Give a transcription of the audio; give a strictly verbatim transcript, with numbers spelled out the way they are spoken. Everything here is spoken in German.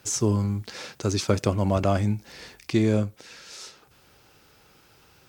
So, dass ich vielleicht auch nochmal dahin gehe.